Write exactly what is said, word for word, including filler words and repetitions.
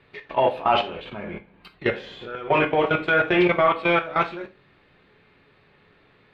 of Azure maybe. Yes, uh, one important uh, thing about uh, Azure